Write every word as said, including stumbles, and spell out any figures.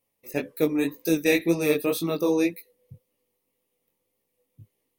gymryd dyddiau gwyliau dros y Nadolig?